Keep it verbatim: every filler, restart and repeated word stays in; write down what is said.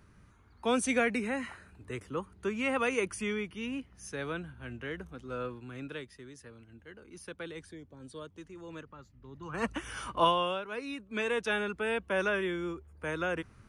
कौन सी गाड़ी है देख लो। तो ये है भाई एक्सयूवी की सेवन हंड्रेड, मतलब महिंद्रा एक्सयूवी सेवन हंड्रेड। इससे पहले एक्सयूवी पाँच सौ आती थी, वो मेरे पास दो दो हैं। और भाई मेरे चैनल पे पहला रिव्यू पहला